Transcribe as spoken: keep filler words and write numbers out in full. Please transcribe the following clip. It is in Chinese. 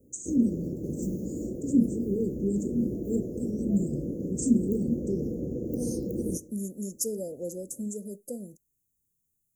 四年没培训，但是你知道我有多久吗？我有八年，我是牛懒惰。你你这个，我觉得冲击会更。